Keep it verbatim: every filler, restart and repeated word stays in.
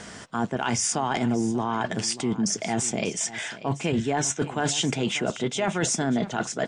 Uh, that I saw in a lot of students' essays. Okay, yes, the question takes you up to Jefferson. It talks about